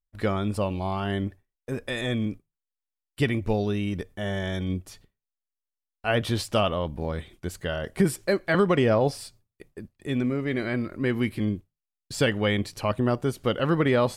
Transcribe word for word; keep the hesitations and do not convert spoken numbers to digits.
guns online and getting bullied, and I just thought, oh boy, this guy, because everybody else in the movie, and maybe we can segue into talking about this, but everybody else